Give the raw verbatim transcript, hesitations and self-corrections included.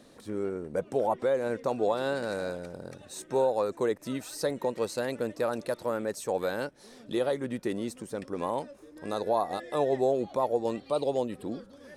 Euh, ben pour rappel, hein, le tambourin, euh, sport collectif cinq contre cinq, un terrain de quatre-vingts mètres sur vingt. Les règles du tennis tout simplement. On a droit à un rebond ou pas, rebond, pas de rebond du tout.